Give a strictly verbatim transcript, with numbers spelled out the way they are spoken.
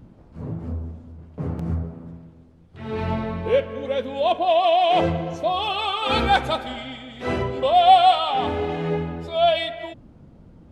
Eppure dopo sorrezzati, ma sei tu